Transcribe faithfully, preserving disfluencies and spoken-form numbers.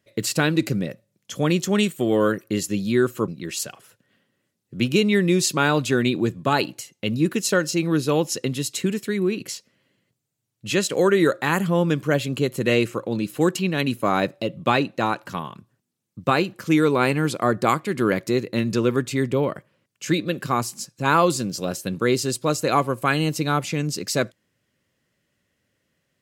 It's time to commit. twenty twenty-four is the year for yourself. Begin your new smile journey with Byte, and you could start seeing results in just two to three weeks. Just order your at-home impression kit today for only fourteen ninety-five dollars at byte dot com. Byte clear liners are doctor-directed and delivered to your door. Treatment costs thousands less than braces, plus they offer financing options, except